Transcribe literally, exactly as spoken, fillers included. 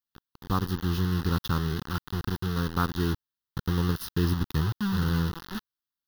bardzo dużymi graczami, a konkretnie najbardziej na ten moment z Facebookiem.